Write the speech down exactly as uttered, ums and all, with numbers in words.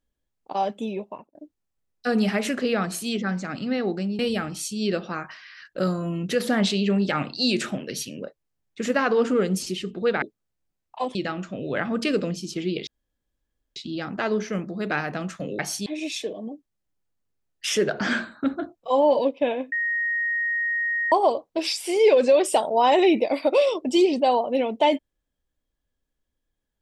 呃，地域划分。呃，你还是可以往蜥蜴上想，因为我跟你养蜥蜴的话，嗯，这算是一种养异宠的行为，就是大多数人其实不会把哦，蜥蜴当宠物，然后这个东西其实也是一样，大多数人不会把它当宠物。把蜥它是蛇吗？是的，哦，OK。哦，蜥蜴我觉得我想歪了一点儿，我就一直在往那种单